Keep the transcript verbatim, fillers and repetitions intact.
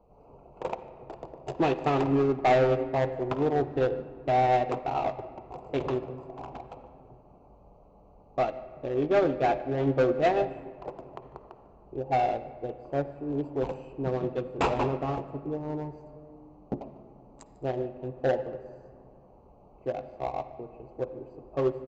This might sound weird, but I felt a little bit bad about taking this off. But there you go, you got Rainbow Dash. You have the accessories, which no one gives a damn about, to be honest. Then you can pull this dress off, which is what you're supposed to